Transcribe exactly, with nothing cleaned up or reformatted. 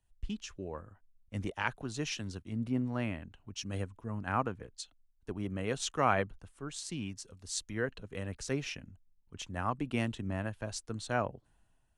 Peach War, and the acquisitions of Indian land which may have grown out of it, that we may ascribe the first seeds of the spirit of annexation which now began to manifest themselves.